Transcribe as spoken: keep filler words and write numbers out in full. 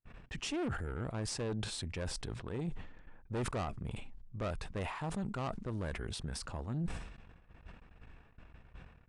To cheer her, I said suggestively, "They've got me, but they haven't got the letters, Miss Cullen."